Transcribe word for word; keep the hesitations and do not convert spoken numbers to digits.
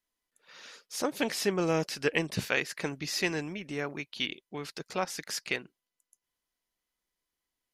Something similar to the interface can be seen in MediaWiki with the classic skin.